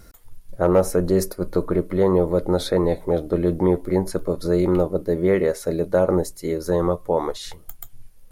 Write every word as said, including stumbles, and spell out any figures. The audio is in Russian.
Она содействует укреплению в отношениях между людьми принципов взаимного доверия, солидарности и взаимопомощи.